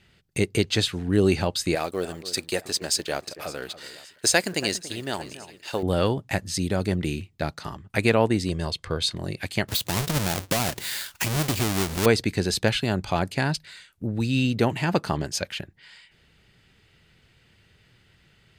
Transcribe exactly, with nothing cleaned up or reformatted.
It, it just really helps the algorithms to get this message out to others. The second thing is email me, hello at z dog m d dot com. I get all these emails personally. I can't respond to them now, but I need to hear your voice because especially on podcast, we don't have a comment section.